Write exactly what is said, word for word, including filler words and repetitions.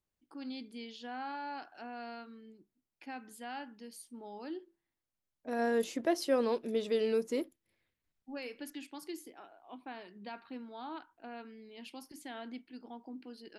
Je connais déjà euh, Kabza de Small. Euh, je suis pas sûre, non, mais je vais le noter. Oui, parce que je pense que c'est, euh, enfin, d'après moi, euh, je pense que c'est un des plus grands compositeurs,